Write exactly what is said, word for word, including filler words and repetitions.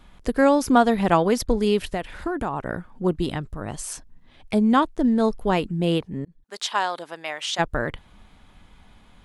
The girl's mother had always believed that her daughter would be empress, and not the milk-white maiden, the child of a mere shepherd.